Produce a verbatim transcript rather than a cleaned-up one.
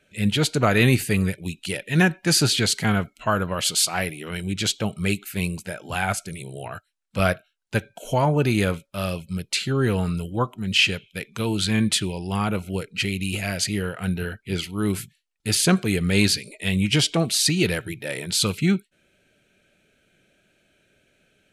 in just about anything that we get. And that this is just kind of part of our society. I mean, we just don't make things that last anymore. But the quality of, of material and the workmanship that goes into a lot of what J D has here under his roof is simply amazing. And you just don't see it every day. And so if you